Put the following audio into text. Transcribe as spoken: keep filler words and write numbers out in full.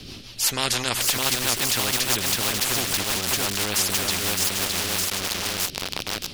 Smart enough, smart enough, intellect, intellect, intellect, people underestimating, underestimating, underestimating.